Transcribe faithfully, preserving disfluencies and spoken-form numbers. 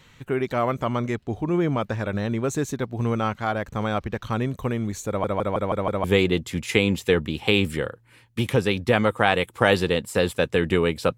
ක්‍රීඩිකාවන් තමන්ගේ පුහුණුවේ මත හැර නෑ නිවසේ සිට පුහුණු වන ආකාරයක් තමයි අපිට කනින් කොනින් විස්තර motivated to change their behavior because a Democratic president says that they're doing something